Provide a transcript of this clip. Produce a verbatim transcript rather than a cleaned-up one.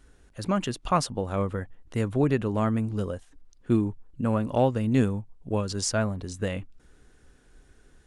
As much as possible, however, they avoided alarming Lilith, who, knowing all they knew, was as silent as they.